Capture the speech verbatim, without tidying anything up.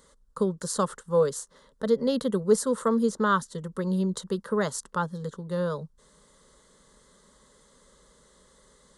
called the soft voice, but it needed a whistle from his master to bring him to be caressed by the little girl.